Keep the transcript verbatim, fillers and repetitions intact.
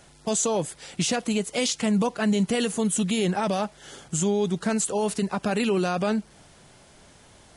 Pass auf, ich hatte jetzt echt keinen Bock, an den Telefon zu gehen, aber so, du kannst auch auf den Apparillo labern.